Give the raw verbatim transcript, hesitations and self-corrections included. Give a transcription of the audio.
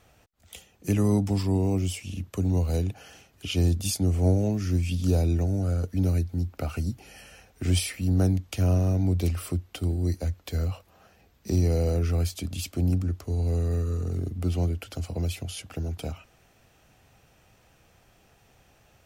Hello, bonjour, je suis Paul Morel, j'ai dix-neuf ans, je vis à Laon, à une heure et demie de Paris. Je suis mannequin, modèle photo et acteur et euh, je reste disponible pour euh, besoin de toute information supplémentaire.